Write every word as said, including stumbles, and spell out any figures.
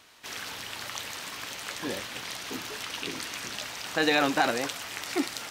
Ya llegaron tarde.